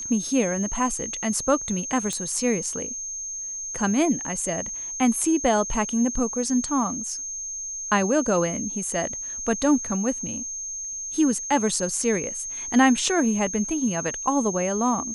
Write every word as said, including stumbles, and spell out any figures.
me here in the passage and spoke to me ever so seriously. "Come in," I said, "and see Belle packing the pokers and tongs." "I will go in," he said, "but don't come with me." He was ever so serious, and I'm sure he had been thinking of it all the way along.